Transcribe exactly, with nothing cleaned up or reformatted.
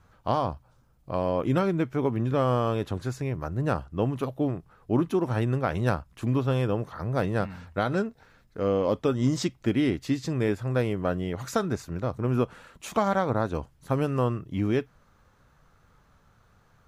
아, 어, 이낙연 대표가 민주당의 정체성이 맞느냐, 너무 조금 오른쪽으로 가 있는 거 아니냐, 중도성에 너무 강한 거 아니냐라는 음. 어, 어떤 인식들이 지지층 내에 상당히 많이 확산됐습니다. 그러면서 추가 하락을 하죠. 사면론 이후에